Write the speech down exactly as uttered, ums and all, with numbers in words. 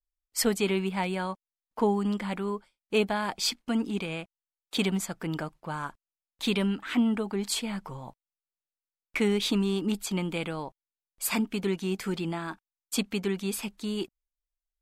소재를 위하여 고운 가루 에바 십분 일에 기름 섞은 것과 기름 한 록을 취하고 그 힘이 미치는 대로 산비둘기 둘이나 집비둘기 새끼